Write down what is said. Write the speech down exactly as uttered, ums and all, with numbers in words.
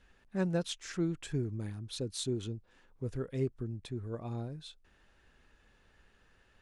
"And that's true too, ma'am," said Susan, with her apron to her eyes.